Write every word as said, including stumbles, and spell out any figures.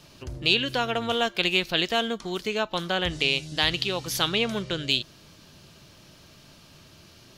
నీళ్లు తాగడం వల్ల కలిగే ఫలితాలను పూర్తిగా పొందాలంటే దానికి ఒక సమయం ఉంటుంది.